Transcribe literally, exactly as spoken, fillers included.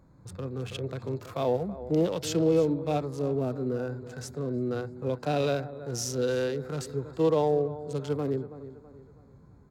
z pewnością taką trwałą, otrzymują bardzo ładne, przestronne lokale z infrastrukturą, z ogrzewaniem